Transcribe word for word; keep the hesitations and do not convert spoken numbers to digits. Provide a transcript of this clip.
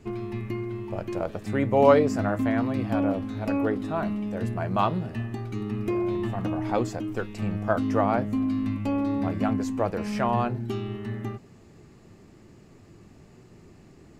But uh, the three boys and our family had a, had a great time. There's my mom in front of our house at thirteen Park Drive, my youngest brother Sean,